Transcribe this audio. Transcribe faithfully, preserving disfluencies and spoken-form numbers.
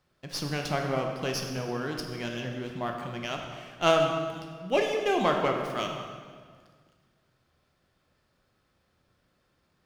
So we're going to talk about Place of No Words, and we got an interview with Mark coming up. Um, what do you know Mark Webber from?